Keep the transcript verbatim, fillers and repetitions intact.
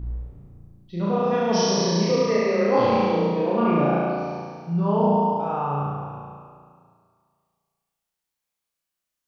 Si no conocemos el sentido teleológico de la humanidad, no, uh,